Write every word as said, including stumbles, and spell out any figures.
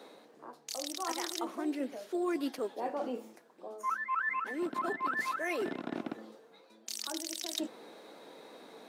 Uh, oh, you got I got one hundred forty tokens. I got these. Uh, I need tokens straight. one hundred twenty.